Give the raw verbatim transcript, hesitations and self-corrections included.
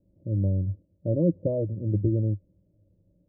Oh man, I know it's hard in the beginning,